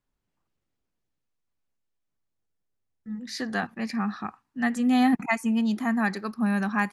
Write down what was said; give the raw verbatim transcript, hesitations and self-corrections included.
嗯，是的，非常好。那今天也很开心跟你探讨这个朋友的话题。